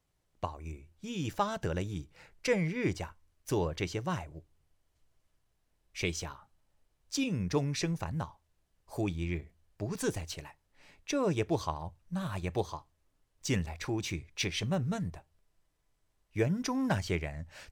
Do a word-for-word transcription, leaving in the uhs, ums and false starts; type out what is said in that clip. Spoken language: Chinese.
宝玉一发得了意，趁日家做这些外务。谁想境中生烦恼，忽一日不自在起来，这也不好，那也不好，进来出去只是闷闷的。园中那些人